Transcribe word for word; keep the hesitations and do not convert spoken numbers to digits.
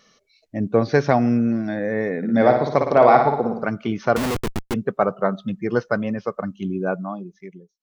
Entonces, aún eh, me va a costar trabajo como tranquilizarme lo suficiente para transmitirles también esa tranquilidad, ¿no? Y decirles,